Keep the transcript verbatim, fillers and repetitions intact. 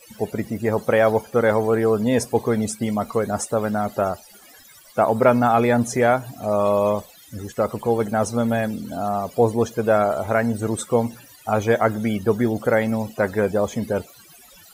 popri tých jeho prejavoch, ktoré hovoril, nie je spokojný s tým, ako je nastavená tá, tá obranná aliancia, uh, už to akokoľvek nazveme, uh, pozdĺž teda hraníc s Ruskom, a že ak by dobil Ukrajinu, tak ďalším ter-